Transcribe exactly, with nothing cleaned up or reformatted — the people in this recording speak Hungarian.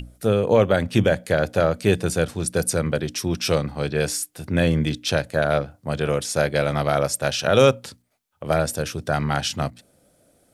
Orbán kibekkelte a kétezer-húsz decemberi csúcson, hogy ezt ne indítsák el Magyarország ellen a választás előtt, a választás után másnap